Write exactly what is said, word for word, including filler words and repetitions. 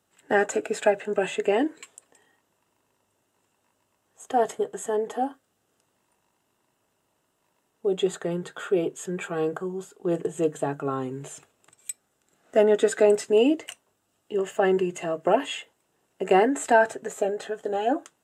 Now take your striping brush again, starting at the centre. We're just going to create some triangles with zigzag lines. Then you're just going to need your fine detail brush. Again, start at the centre of the nail